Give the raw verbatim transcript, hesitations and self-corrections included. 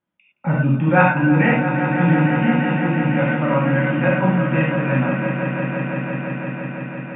Es doctorà en Dret i en Ciències Polítiques per la Universitat Complutense de Madrid.